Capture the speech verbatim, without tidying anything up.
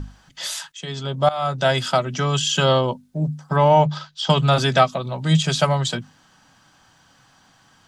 შეიძლება დაიხარჯოს უფრო ცოდნაზე დაყრდნობით, შესაბამისად